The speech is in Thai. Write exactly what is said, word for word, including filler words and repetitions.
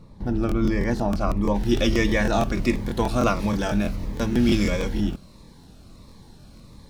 มันเราเหลือแค่สองสามดวงพี่ไอ้เยอะแยะเราเอาไปติดไปตรงข้างหลังหมดแล้วเนี่ยมันไม่มีเหลือแล้วพี่